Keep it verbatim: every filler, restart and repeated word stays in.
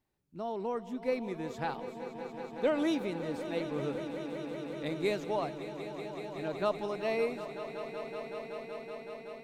No, Lord, you gave me this house. They're leaving this neighborhood. And guess what? In a couple of days,